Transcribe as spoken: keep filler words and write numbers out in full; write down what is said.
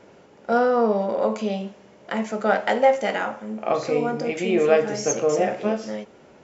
Oh okay I forgot I left that out. So one two three four five six seven eight nine